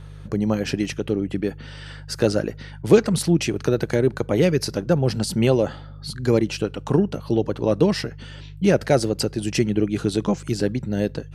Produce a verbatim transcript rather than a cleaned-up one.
понимаешь речь, которую тебе сказали. В этом случае, вот когда такая рыбка появится, тогда можно смело говорить, что это круто, хлопать в ладоши и отказываться от изучения других языков и забить на это